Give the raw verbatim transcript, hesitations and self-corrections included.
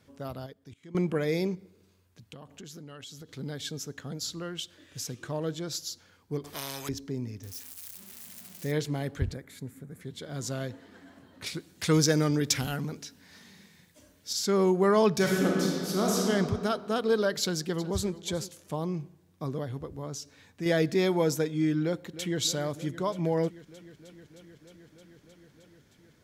that out. The human brain, the doctors, the nurses, the clinicians, the counsellors, the psychologists will always be needed. There's my prediction for the future as I cl- close in on retirement. So we're all different. So that's very important. That, that little exercise I gave, it wasn't just fun, although I hope it was. The idea was that you look to yourself, you've got moral...